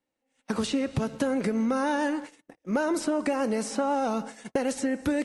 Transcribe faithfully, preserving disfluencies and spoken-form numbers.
하고 싶었던 그 말 마음속 안에서 나를 슬프게